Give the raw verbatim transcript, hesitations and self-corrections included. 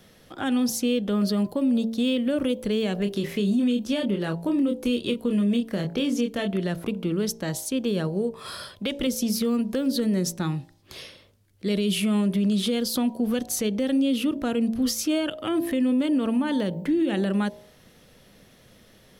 Annoncé dans un communiqué le retrait avec effet immédiat de la communauté économique des États de l'Afrique de l'Ouest à C E D E A O. Des précisions dans un instant. Les régions du Niger sont couvertes ces derniers jours par une poussière, un phénomène normal dû à l'armature.